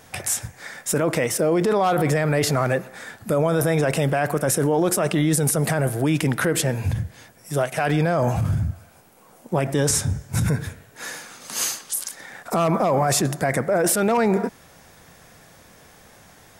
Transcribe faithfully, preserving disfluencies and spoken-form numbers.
I said, okay, so we did a lot of examination on it, but one of the things I came back with, I said, well, it looks like you're using some kind of weak encryption. He's like, how do you know? Like this. um, oh, I should back up. Uh, so knowing